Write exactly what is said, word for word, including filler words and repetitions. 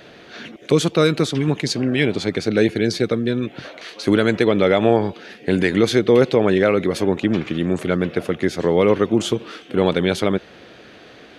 Todo eso está dentro de esos mismos quince mil millones, entonces hay que hacer la diferencia también. Seguramente cuando hagamos el desglose de todo esto vamos a llegar a lo que pasó con Ki Moon, que Ki Moon finalmente fue el que se robó los recursos, pero vamos a terminar solamente